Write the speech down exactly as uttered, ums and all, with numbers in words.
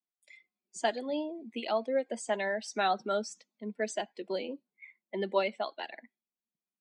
Suddenly, the elder at the center smiled most imperceptibly, and the boy felt better.